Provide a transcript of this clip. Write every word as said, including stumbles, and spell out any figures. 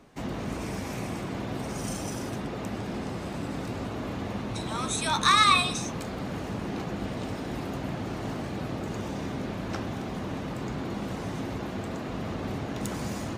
Close your eyes.